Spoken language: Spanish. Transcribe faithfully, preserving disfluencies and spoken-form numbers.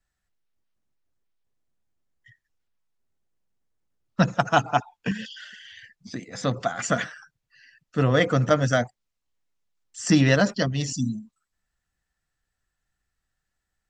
Sí, eso pasa. Pero ve, contame, o sea, si vieras que a mí sí.